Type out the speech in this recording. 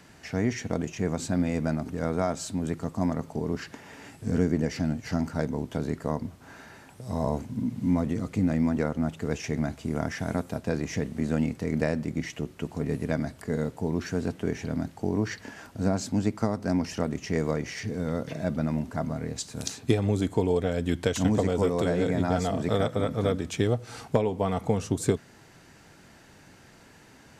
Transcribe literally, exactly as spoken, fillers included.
és Radicséva személyében, ugye az Ars Musica Kamarakórus rövidesen Sanghajba utazik a, a, a kínai magyar nagykövetség meghívására, tehát ez is egy bizonyíték, de eddig is tudtuk, hogy egy remek kórusvezető és remek kórus az Ars Musica, de most Radicséva is ebben a munkában részt vesz. Ilyen Musicolore együttesnek a, a vezetője, igen, igen, a Radicséva. Valóban a konstrukció